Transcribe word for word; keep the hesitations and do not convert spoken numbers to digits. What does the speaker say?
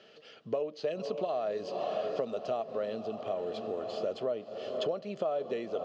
boats, and supplies from the top brands in power sports. That's right, twenty-five days of